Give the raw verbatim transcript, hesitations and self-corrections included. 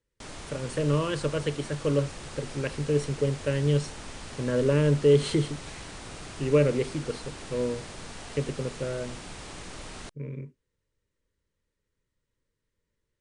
Francés, no, eso pasa quizás con los, la gente de cincuenta años en adelante y, y bueno, viejitos o gente que no está... mm,